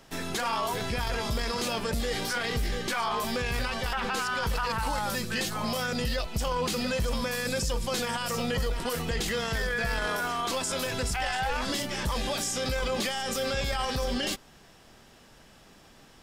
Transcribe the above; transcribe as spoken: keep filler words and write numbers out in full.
Dog, I got it, man, I'm loving it, Jay. Dog, man, I got to discover it quickly. Get my money up, told them nigga, man. It's so funny how them niggas put their guns down. Bustin' at the sky with me, I'm bustin' at them guys and they all know me.